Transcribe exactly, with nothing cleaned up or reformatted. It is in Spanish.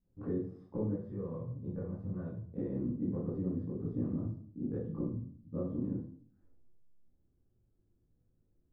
que es comercio internacional, eh, importación y exportación más de aquí con Estados Unidos.